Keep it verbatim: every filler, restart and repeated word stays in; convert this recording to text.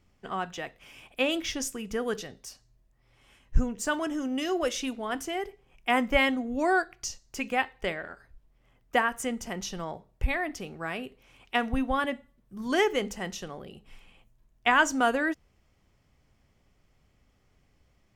object, anxiously diligent, who someone who knew what she wanted and then worked to get there. That's intentional parenting, right? And we want to live intentionally. As mothers,